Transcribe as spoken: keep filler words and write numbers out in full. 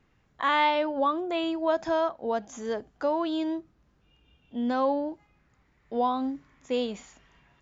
I wondered what was going on with this.